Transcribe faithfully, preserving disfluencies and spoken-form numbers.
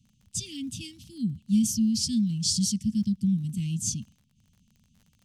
既然天父、耶稣、圣灵时时刻刻都跟我们在一起，